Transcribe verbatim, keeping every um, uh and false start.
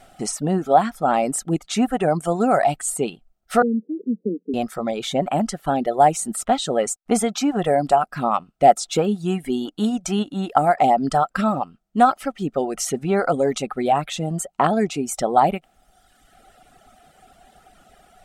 to smooth laugh lines with Juvederm Volure X C. For important safety information and to find a licensed specialist, visit Juvederm dot com. That's J U V E D E R M dot com. Not for people with severe allergic reactions, allergies to light